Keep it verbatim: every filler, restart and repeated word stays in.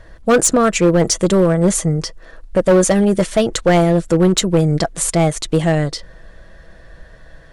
Once Marjorie went to the door and listened, but there was only the faint wail of the winter wind up the stairs to be heard.